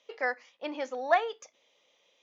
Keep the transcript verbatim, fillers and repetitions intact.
in his late